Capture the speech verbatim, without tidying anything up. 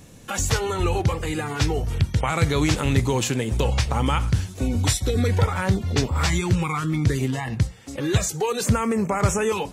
Kas lang ng loob ang kailangan mo para gawin ang negosyo na ito. Tama? Kung gusto may paraan, kung ayaw maraming dahilan. And last bonus namin para sa'yo.